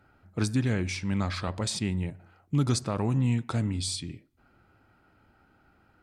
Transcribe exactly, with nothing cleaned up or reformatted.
разделяющими наши опасения, многосторонние комиссии.